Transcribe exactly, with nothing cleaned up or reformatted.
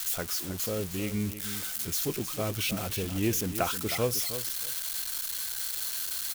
Faxufer wegen des fotografischen Ateliers im Dachgeschoss